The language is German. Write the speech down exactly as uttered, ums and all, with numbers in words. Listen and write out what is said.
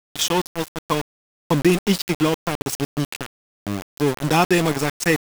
Shows ausverkauft, von denen ich geglaubt habe, das wird nie klappen. So, und da hat er immer gesagt, safe,